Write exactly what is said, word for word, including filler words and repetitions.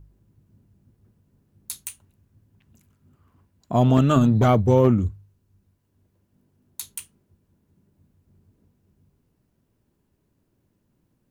Ọmọ náà ń gbá bọ́ọ̀lù.